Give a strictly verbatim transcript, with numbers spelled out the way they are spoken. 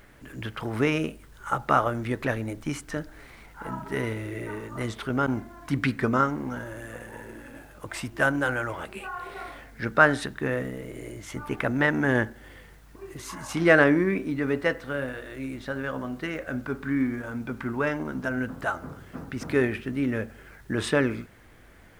de trouver, à part un vieux clarinettiste, des, des instruments typiquement euh, occitans dans le lauragais. Je pense que c'était quand même, s'il y en a eu, il devait être, ça devait remonter un peu plus, un peu plus loin dans le temps, puisque je te dis, le, le seul